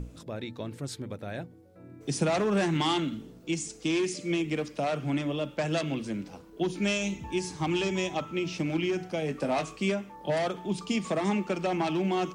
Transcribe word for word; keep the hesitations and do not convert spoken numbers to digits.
अखबारी कॉन्फ्रेंस में बताया, इसरारुर रहमान इस केस में गिरफ्तार होने वाला पहला मुल्जिम था। उसने इस हमले में अपनी शमूलियत का एतराफ किया और उसकी फराहम करदा मालूमात